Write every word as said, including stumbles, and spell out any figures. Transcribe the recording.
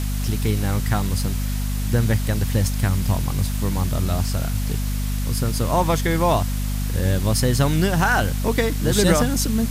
klicka in när de kan och sen den veckan det flest kan tar man och så får de andra lösa det typ. Och sen så, ja ah, var ska vi vara? Eh, vad sägs om nu här? Okej, okay, det blir bra.